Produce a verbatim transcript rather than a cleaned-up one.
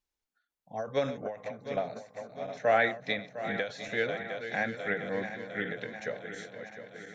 Urban working class thrived in industrial and railroad related jobs.